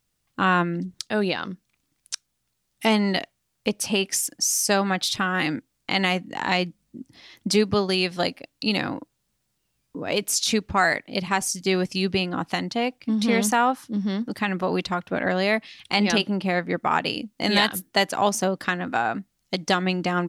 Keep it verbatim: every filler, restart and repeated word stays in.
Um, oh, yeah. And it takes so much time. And I, I do believe, like, you know, it's two part. It has to do with you being authentic mm-hmm. to yourself, mm-hmm. kind of what we talked about earlier, and yeah. taking care of your body. And yeah. that's that's also kind of a, a dumbing down